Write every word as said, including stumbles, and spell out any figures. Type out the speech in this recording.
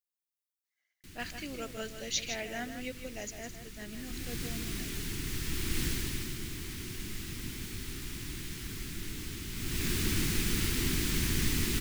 وقتی او را بازداشت کردم روی پل از اسب به زمین افتاده و می‌نالید.